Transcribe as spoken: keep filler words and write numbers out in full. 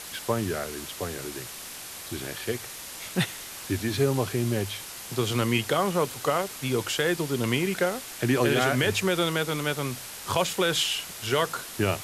Spanjaarden, de Spanjaarden denken, ze zijn gek. Dit is helemaal geen match. Het was een Amerikaanse advocaat die ook zetelt in Amerika. En die al en er is een match met een, met een, met een gasfleszak. Ja.